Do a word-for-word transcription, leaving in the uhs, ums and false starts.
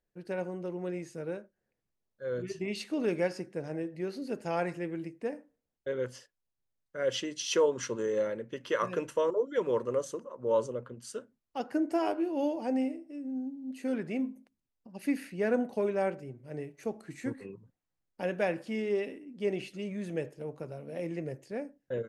bir tarafında Rumeli Hisarı. Böyle Evet. değişik oluyor gerçekten. Hani diyorsunuz ya tarihle birlikte. Evet. Her şey iç içe olmuş oluyor yani. Peki Evet. akıntı falan olmuyor mu orada? Nasıl? Boğazın akıntısı? Akıntı abi o hani ım, şöyle diyeyim hafif yarım koylar diyeyim. Hani çok Hı küçük. hı. Hani belki genişliği yüz metre o kadar veya elli metre. Evet.